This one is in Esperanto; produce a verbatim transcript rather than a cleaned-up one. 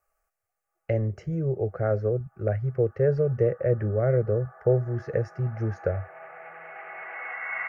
En tiu okazo la hipotezo de Eduardo povus esti ĝusta.